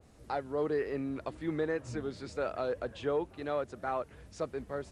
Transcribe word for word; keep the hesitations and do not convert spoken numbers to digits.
I wrote it in a few minutes. It was just a, a, a joke, you know, it's about something personal.